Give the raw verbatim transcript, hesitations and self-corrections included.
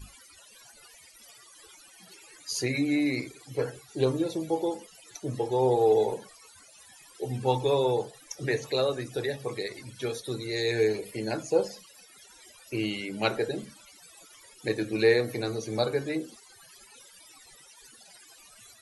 Sí, pero lo mío es un poco, un poco, un poco mezclado de historias porque yo estudié finanzas y marketing. Me titulé en finanzas y marketing.